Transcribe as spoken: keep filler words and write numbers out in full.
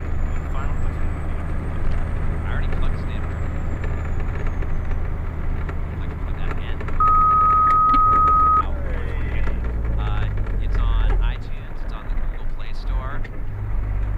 Final question. I already plugged standard. I can plug that again. Uh, it's on iTunes. It's on the Google Play Store.